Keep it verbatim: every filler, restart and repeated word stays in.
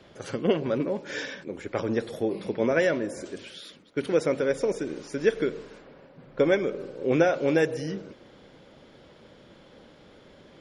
Certainement, maintenant. Donc, je ne vais pas revenir trop, trop en arrière, mais ce que je trouve assez intéressant, c'est, c'est de dire que, quand même, on a, on a dit